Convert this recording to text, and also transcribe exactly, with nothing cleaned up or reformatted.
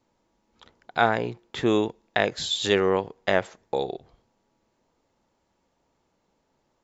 I two X zero F O